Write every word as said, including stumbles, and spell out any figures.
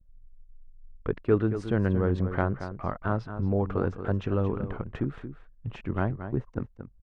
But Guildenstern and Rosencrantz are as immortal as Angelo and Tartuffe, and should rank with them.